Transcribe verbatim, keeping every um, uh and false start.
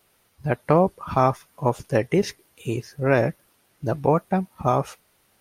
The top half of the disc is red, the bottom half